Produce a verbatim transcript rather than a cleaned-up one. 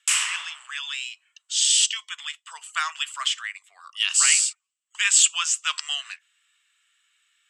really, really stupidly, profoundly frustrating for her. Yes. Right? This was the moment.